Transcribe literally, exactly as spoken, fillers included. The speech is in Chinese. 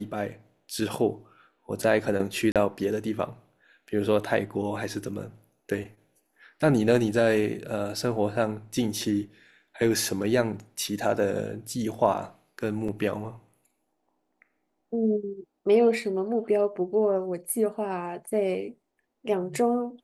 礼拜之后，我再可能去到别的地方，比如说泰国还是怎么。对，那你呢？你在呃生活上近期还有什么样其他的计划跟目标吗？嗯，没有什么目标，不过我计划在两周